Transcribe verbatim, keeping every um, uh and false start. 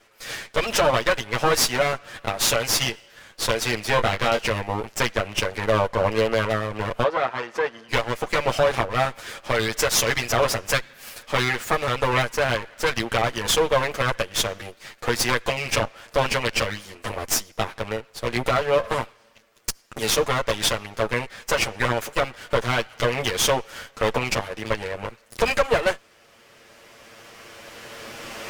咁作為一年嘅開始啦，啊上次上次唔知道大家仲有冇即係印象記得我講咗咩啦咁樣？我就係即係以約翰福音嘅開頭啦，去即係水變酒嘅神蹟，去分享到咧即係即係了解耶穌究竟佢喺地上邊佢自己嘅工作當中嘅序言同埋自白咁樣，就了解咗啊耶穌佢喺地上面究竟即係從約翰福音去睇下究竟耶穌佢嘅工作係啲乜嘢咁樣。咁今日咧。